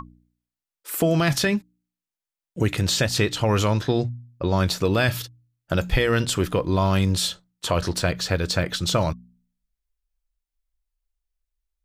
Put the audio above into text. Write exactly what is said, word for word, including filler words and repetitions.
Formatting, we can set it horizontal, align to the left, and appearance, we've got lines, title text, header text, and so on.